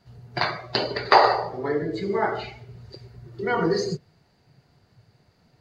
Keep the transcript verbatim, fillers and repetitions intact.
Don't wavering too much. Remember, this is